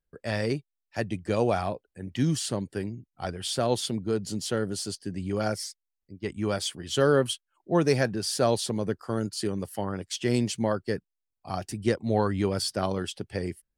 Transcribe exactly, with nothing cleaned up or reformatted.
A, had to go out and do something, either sell some goods and services to the U S and get U S reserves, or they had to sell some other currency on the foreign exchange market uh, to get more U S dollars to pay